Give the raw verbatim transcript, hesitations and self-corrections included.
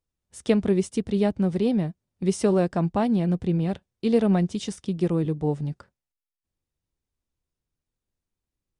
С кем провести приятно время, веселая компания, например, или романтический герой-любовник.